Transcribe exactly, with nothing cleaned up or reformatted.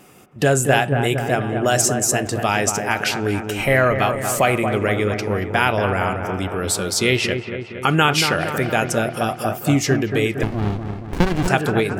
does that make them less incentivized to actually care about fighting the regulatory battle around the Libra Association? I'm not sure. I think that's a, a, a future debate that we'll have to wait and